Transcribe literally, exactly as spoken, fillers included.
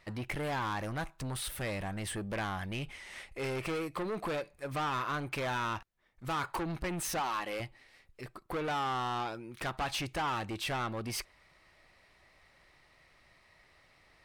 di creare un'atmosfera nei suoi brani eh, che comunque va anche a va a compensare eh, quella capacità, diciamo, di